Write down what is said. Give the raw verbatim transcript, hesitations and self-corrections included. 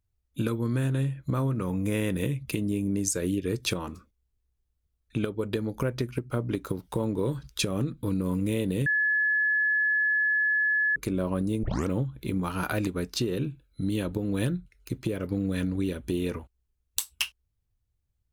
Lobo mene ma onong ngene ki nying ni Zaire con. Lobo Democratic Republic of Congo con onong ngene ki loko nying no i mwaka alip acel mia abungwen ki pyera abungwen wi abiro.